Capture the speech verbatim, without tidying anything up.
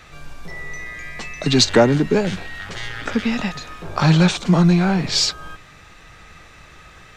I just got into bed. Forget it. I left them on the ice.